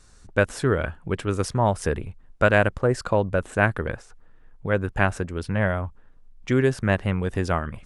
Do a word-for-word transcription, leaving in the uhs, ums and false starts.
Bethsura, which was a small city, but at a place called Bethzacharis, where the passage was narrow, Judas met him with his army.